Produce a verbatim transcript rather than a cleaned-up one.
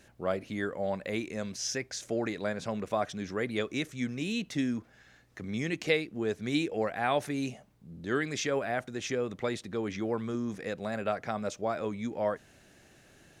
right here on A M six forty, Atlanta's home to Fox News Radio. If you need to communicate with me or Alfie during the show, after the show, the place to go is your move atlanta dot com. That's Y O U R